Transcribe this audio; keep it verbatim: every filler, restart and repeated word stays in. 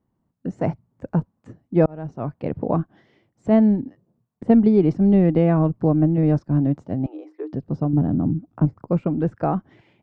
sätt att göra saker på. Sen, sen blir det som nu, det jag håller på med nu, jag ska ha en utställning i slutet på sommaren om allt går som det ska.